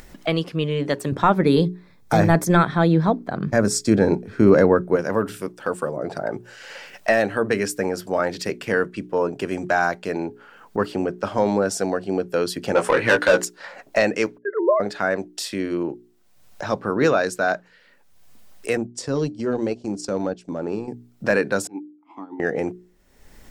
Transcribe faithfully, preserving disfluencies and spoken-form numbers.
any community that's in poverty, and I, that's not how you help them. I have a student who I work with. I've worked with her for a long time. And her biggest thing is wanting to take care of people and giving back and working with the homeless and working with those who can't afford haircuts. And it took a long time to help her realize that until you're making so much money that it doesn't harm your income,